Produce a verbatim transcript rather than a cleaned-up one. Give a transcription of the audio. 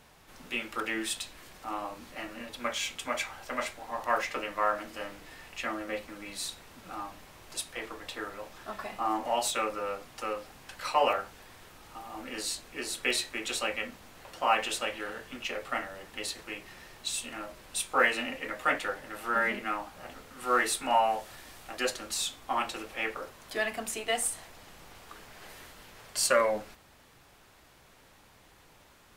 being produced, um, and it's much it's much they're much more harsh to the environment than generally making these um, this paper material. Okay. Um, also, the the, the color um, is is basically just like an applied just like your inkjet printer. It basically you know sprays in, in a printer in a very mm-hmm. you know at a very small uh, distance onto the paper. Do you want to come see this? So.